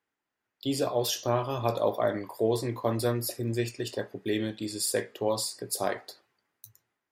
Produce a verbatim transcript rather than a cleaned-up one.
Diese Aussprache hat auch einen großen Konsens hinsichtlich der Probleme dieses Sektors gezeigt.